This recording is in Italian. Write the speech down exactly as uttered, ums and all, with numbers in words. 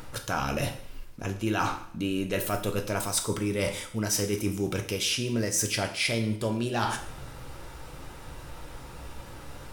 portale, al di là di, del fatto che te la fa scoprire una serie tv, perché Shameless c'ha centomila